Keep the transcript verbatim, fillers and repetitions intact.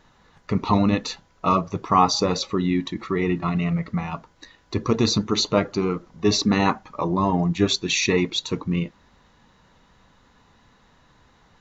component of the process for you to create a dynamic map. To put this in perspective, this map alone, just the shapes, took me